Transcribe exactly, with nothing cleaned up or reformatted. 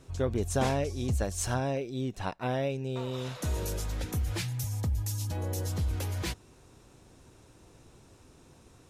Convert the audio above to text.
girl 别在意再猜疑他爱你。